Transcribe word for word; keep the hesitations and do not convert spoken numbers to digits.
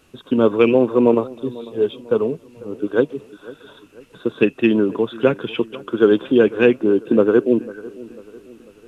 Ce qui m'a vraiment, vraiment marqué, c'est Agile Talon euh, de Greg. Ça, ça a été une grosse claque, surtout que j'avais écrit à Greg euh, qui m'avait répondu.